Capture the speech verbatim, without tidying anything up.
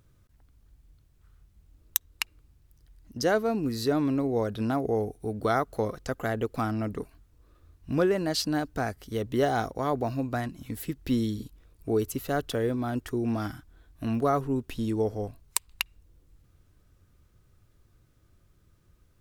Java Museum no ward na wɔ Oguakɔ Takrade kwan no do. Mole National Park yɛ bea a wɔabɔ ho ban mfi pii wɔ etifi atɔre manto mu a mboa ahorow pii wɔ hɔ.